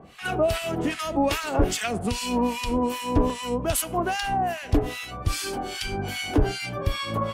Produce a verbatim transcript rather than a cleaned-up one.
à noite na boate azul. Meu som com